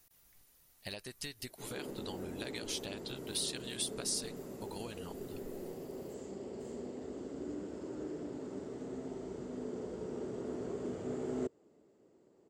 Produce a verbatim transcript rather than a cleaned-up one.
Elle a été découverte dans le lagerstätte de Sirius Passet au Groenland.